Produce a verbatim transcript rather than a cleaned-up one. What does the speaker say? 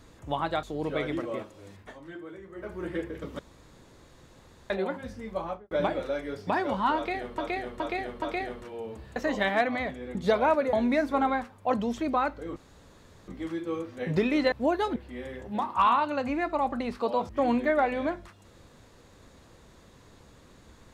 वहाँ जा सौ रुपए की पड़ती है। मम्मी बोलेगी बेटा पूरे भाई वहाँ के पके पके पके ऐसे शहर में जगह बड़ी एम्बियंस बना हुआ है। और दूसरी बात भी तो दिल्ली जाए वो जब आग लगी हुई है प्रॉपर्टीज को तो, तो उनके वैल्यू में